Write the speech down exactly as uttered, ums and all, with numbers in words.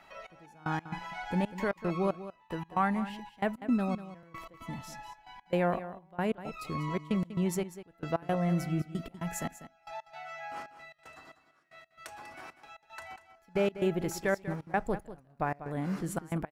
the design, the nature of the wood, the varnish, every millimeter of thickness. They are all vital to enriching the music with the violin's unique accent. Today, David is starting a replica of a violin designed by